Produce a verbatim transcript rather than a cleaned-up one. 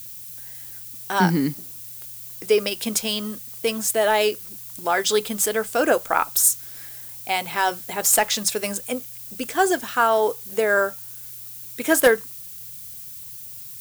Uh, mm-hmm. They may contain things that I largely consider photo props and have, have sections for things. And because of how they're, because they're